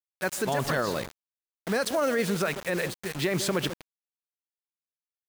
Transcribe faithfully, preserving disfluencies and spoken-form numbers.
That's the voluntarily. Difference. I mean, that's one of the reasons, like, and it's, James so much